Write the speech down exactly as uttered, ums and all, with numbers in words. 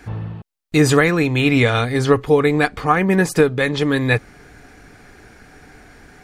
Israeli media is reporting that Prime Minister Benjamin Netanyahu